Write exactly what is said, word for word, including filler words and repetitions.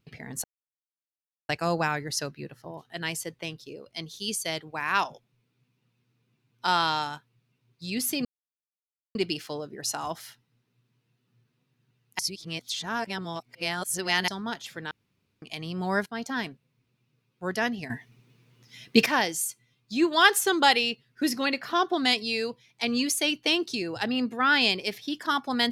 parents. Like, oh, wow, you're so beautiful. And I said, thank you. And he said, wow, uh, you seem to be full of yourself. So much for not any more of my time. We're done here. Because you want somebody who's going to compliment you and you say thank you. I mean, Brian, if he compliments